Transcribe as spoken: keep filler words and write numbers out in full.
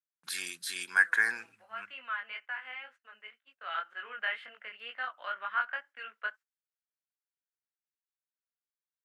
जी, जी, मैं ट्रेन बहुत ही मान्यता है उस मंदिर की, तो आप ज़रूर दर्शन करिएगा और वहाँ का तिरुपत